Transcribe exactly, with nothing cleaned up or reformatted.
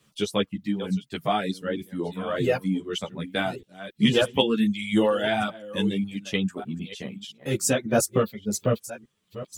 just like you do in device, right? If you override yep. a view or something like that, you yep. just pull it into your app and then you change what you need changed. Exactly. That's perfect. That's perfect.